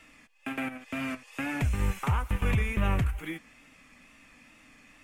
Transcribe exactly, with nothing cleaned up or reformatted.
Ak plynak pri